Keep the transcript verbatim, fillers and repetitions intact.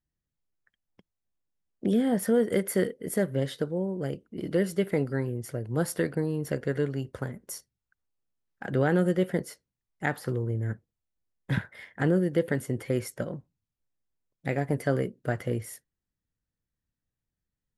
Yeah, so it, it's a it's a vegetable. Like there's different greens, like mustard greens, like they're literally plants. Uh, Do I know the difference? Absolutely not. I know the difference in taste though. Like I can tell it by taste.